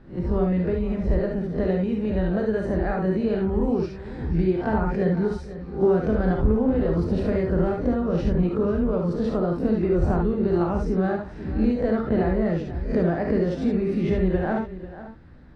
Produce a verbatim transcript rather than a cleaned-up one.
سواء من بينهم ثلاثة تلاميذ من المدرسة الإعدادية للوروج بقلعة لاندلس، وتم نقلهم إلى مستشفيات الرابطة وشرنيكول ومستشفى الأطفال ببسعدون بالعاصمة لتلقي العلاج. كما أكد الشتيبي في جانب آخر